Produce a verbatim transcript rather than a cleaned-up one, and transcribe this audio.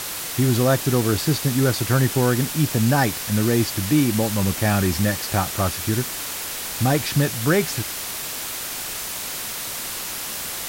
He was elected over Assistant U S Attorney for Oregon Ethan Knight in the race to be Multnomah County's next top prosecutor. Mike Schmidt breaks